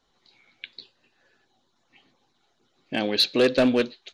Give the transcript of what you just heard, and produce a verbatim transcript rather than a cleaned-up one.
And we split them with